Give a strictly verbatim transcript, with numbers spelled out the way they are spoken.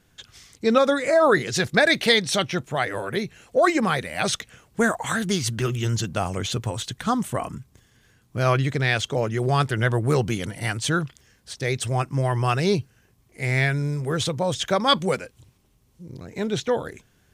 in other areas. If Medicaid's such a priority, or you might ask, where are these billions of dollars supposed to come from? Well, you can ask all you want. There never will be an answer. States want more money, and we're supposed to come up with it. End of story.